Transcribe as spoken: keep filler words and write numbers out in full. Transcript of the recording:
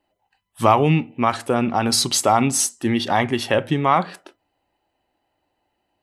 Warum macht dann eine Substanz, die mich eigentlich happy macht,